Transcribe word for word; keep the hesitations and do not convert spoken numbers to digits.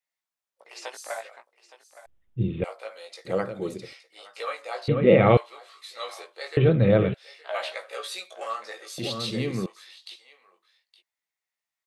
Uma questão de prática. Uma questão de prática. Exatamente, aquela Exatamente. coisa. E tem uma idade ideal, viu? Senão você perde a janela. Eu acho que até os cinco anos, é esse estímulo.